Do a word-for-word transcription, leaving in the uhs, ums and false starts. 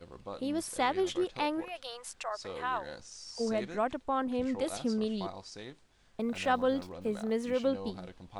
He was savagely angry against Torpenhow, so who had brought upon him this humiliation, and troubled his miserable peace.